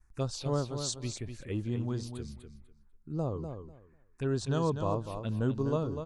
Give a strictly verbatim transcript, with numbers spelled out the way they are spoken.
Thus however speaketh avian wisdom, Lo, there is no above and no below,